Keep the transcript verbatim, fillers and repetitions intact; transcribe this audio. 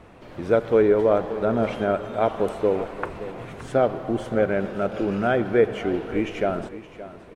I zato je ova današnja apostol sav usmeren na tu najveću hrišćansku